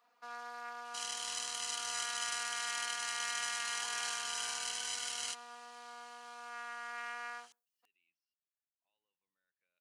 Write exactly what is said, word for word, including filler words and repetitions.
cities all over America